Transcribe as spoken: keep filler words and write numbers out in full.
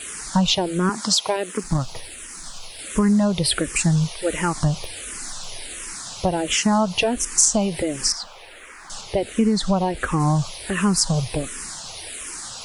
I shall not describe the book, for no description would help it. But I shall just say this, that it is what I call a household book.